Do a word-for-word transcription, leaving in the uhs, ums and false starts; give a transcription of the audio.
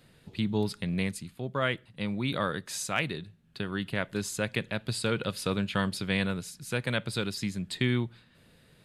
Peebles and Nancy Fulbright, and we are excited to recap this second episode of Southern Charm Savannah, the second episode of season two.